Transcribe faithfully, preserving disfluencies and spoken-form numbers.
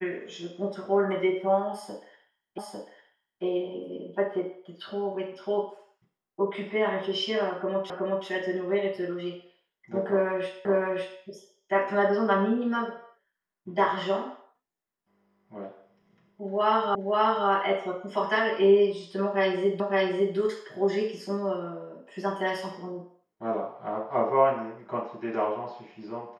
Je je contrôle mes dépenses et en fait, tu es tu es trop ouais, trop occupé à réfléchir à comment tu comment tu vas te nourrir et te loger. Donc D'accord. heu, je heu, je tu as tu en as besoin d'un minimum d'argent Ouais. pouvoir pouvoir, heu, être confortable et justement réaliser réaliser d'autres projets qui sont, heu, plus intéressants pour nous. Voilà, a avoir une une quantité d'argent suffisante